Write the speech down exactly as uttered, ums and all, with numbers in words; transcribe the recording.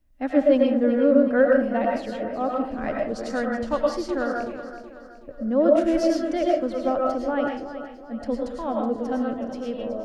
Everything in the room Gherkin Dexter occupied was turned topsy-turvy, but no trace of Dick was brought to light until Tom looked under the table.